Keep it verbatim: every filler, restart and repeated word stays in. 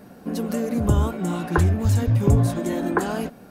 점들이 마음 나그린 화살표 속에는 나의